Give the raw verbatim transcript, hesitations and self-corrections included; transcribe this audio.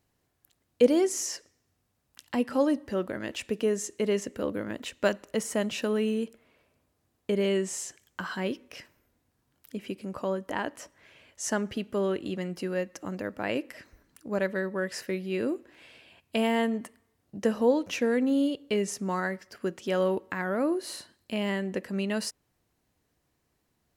It is, I call it pilgrimage because it is a pilgrimage, but essentially it is a hike, if you can call it that. Some people even do it on their bike, whatever works for you. And the whole journey is marked with yellow arrows, and the Camino